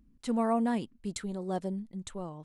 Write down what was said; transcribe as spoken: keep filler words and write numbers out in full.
Tomorrow night between eleven and twelve.